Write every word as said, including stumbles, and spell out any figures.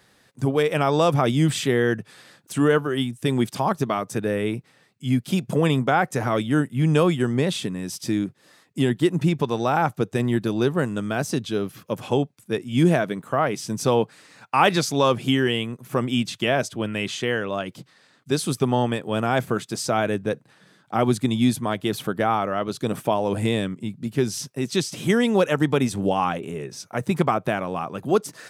The way, and I love how you've shared through everything we've talked about today, you keep pointing back to how you're, you know, your mission is to, you're getting people to laugh, but then you're delivering the message of, of hope that you have in Christ. And so I just love hearing from each guest when they share, like, this was the moment when I first decided that I was going to use my gifts for God, or I was going to follow him, because it's just hearing what everybody's why is. I think about that a lot. Like, what's